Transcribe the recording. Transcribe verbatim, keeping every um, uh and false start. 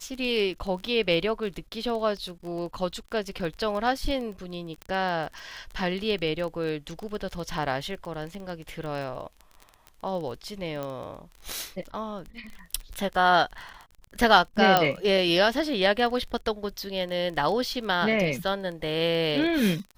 확실히 거기에 매력을 느끼셔가지고 거주까지 결정을 하신 분이니까 발리의 매력을 누구보다 더 잘 아실 거란 생각이 들어요. 어, 멋지네요. 네. 아, 제가 제가 아까 네네. 예, 예, 사실 이야기하고 싶었던 곳 중에는 나오시마도 네. 있었는데 음,